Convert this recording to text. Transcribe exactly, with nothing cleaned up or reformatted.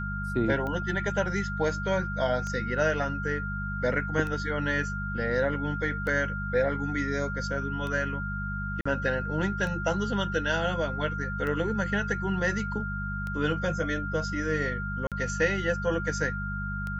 Sí. Pero uno tiene que estar dispuesto a, a seguir adelante, ver recomendaciones, leer algún paper, ver algún video que sea de un modelo y mantener, uno intentándose mantener a la vanguardia. Pero luego imagínate que un médico tuviera un pensamiento así de lo que sé, ya es todo lo que sé.